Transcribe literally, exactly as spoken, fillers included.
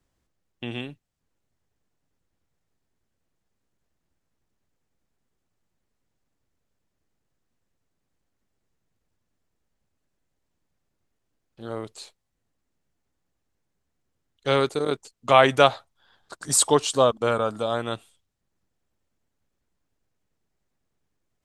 Hı hı. Evet. Evet, evet. Gayda. İskoçlardı herhalde, aynen.